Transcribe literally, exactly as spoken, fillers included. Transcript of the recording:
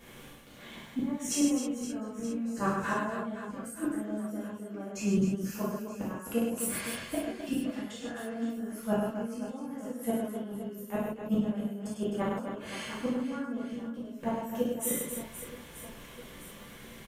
Next year we'll be building our power networks islands and like for the baskets. Keep extra islands as well, because you don't necessarily use everything that you take out. When you are making baskets,